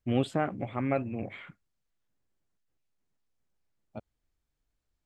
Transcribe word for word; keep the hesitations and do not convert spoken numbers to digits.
موسى محمد نوح.